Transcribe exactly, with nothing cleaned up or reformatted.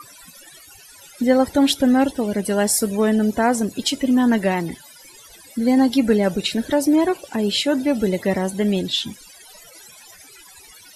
Дело в том, что Мёртл родилась с удвоенным тазом и четырьмя ногами. Две ноги были обычных размеров, а еще две были гораздо меньше.